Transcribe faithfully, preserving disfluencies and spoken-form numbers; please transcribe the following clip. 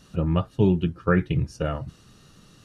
A muffled grating sound.